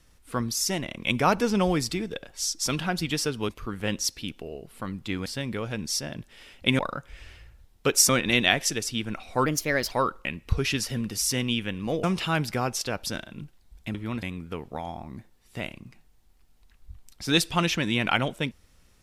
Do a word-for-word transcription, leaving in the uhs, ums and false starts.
from sinning. And God doesn't always do this. Sometimes he just says, well, it prevents people from doing sin. Go ahead and sin. And you know, but so in, in Exodus, he even hardens Pharaoh's heart and pushes him to sin even more. Sometimes God steps in and if you want to think the wrong thing. So this punishment at the end, I don't think